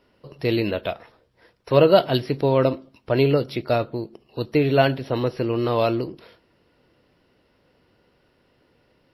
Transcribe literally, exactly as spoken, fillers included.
తేలిందట. త్వరగా అలసిపోవడం, పనిలో చికాకు, ఒత్తిడి లాంటి సమస్యలు ఉన్న వాళ్ళు